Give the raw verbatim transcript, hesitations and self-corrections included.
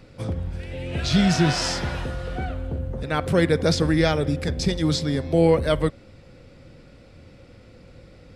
Jesus. And I pray that that's a reality continuously and more ever.